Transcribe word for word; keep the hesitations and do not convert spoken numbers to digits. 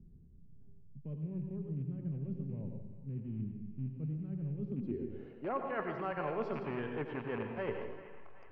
But more importantly, he's not going to listen. Well, maybe, but he's not going to listen to you. You don't care if he's not going to listen to you if you're getting paid.